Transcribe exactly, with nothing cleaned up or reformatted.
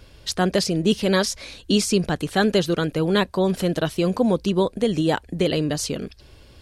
manifestantes indígenas y simpatizantes durante una concentración con motivo del día de la invasión.